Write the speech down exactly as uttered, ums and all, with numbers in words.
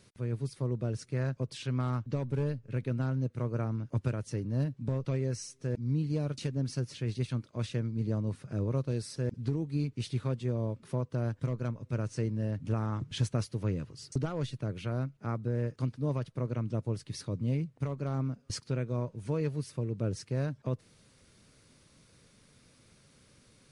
Województwo lubelskie otrzyma dobry, regionalny program operacyjny, bo to jest miliard siedemset sześćdziesiąt osiem milionów euro. To jest drugi, jeśli chodzi o kwotę, program operacyjny dla szesnastu województw. Udało się także, aby kontynuować program dla Polski Wschodniej, program, z którego województwo lubelskie od